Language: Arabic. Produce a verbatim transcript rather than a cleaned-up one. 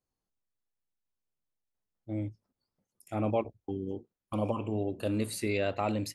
مم. انا برضو انا برضو كان نفسي اتعلم